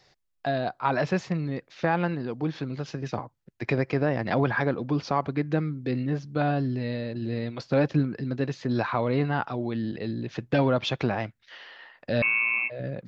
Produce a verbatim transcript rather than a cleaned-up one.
آه على اساس ان فعلا القبول في المدرسه دي صعب. ده كده كده يعني اول حاجه القبول صعب جدا بالنسبه ل- لمستويات الم- المدارس اللي حوالينا او ال- اللي في الدوله بشكل عام. آه